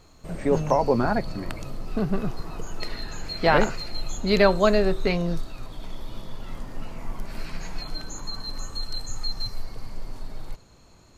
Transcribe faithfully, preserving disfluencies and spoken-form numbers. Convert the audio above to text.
That feels problematic to me. Yeah. Right? You know, one of the things